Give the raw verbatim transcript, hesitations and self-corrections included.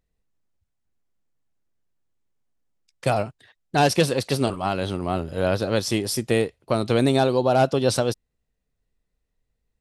Claro. No, es que es, es que es normal, es normal. Eh, A ver, si, si te, cuando te venden algo barato, ya sabes